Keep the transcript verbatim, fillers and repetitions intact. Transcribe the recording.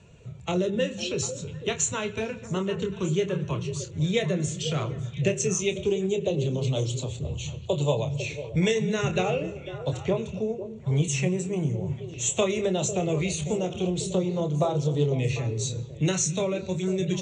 Ale my wszyscy, jak snajper, mamy tylko jeden pocisk, jeden strzał. Decyzję, której nie będzie można już cofnąć, odwołać. My nadal, od piątku, nic się nie zmieniło. Stoimy na stanowisku, na którym stoimy od bardzo wielu miesięcy. Na stole powinny być